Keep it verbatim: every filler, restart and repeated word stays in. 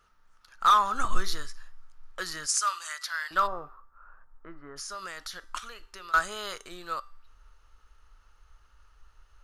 I don't know. It's just, it's just something had turned on. It's just something had clicked in my head. You know.